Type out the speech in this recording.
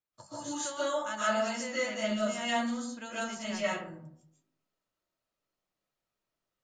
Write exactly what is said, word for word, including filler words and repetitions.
justo al oeste del Oceanus Procellarum.